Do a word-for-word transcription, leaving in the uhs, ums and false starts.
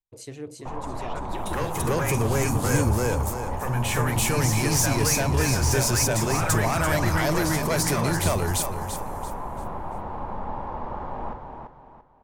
其实其实就像 Vote for the way you live. From ensuring easy assembly and disassembly to honoring highly requested new colors.